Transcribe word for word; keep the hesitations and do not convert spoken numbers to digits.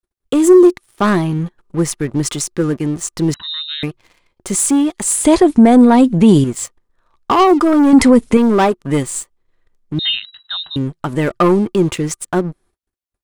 "Isn't it fine," whispered Mister Spillikins to Mister Harry, "to see a set of men like these, all going into a thing like this, knowing of their own interests a